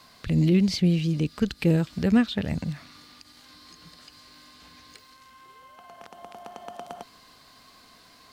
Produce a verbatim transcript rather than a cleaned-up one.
Pleine Lune suivi des coups de cœur de Marjolaine.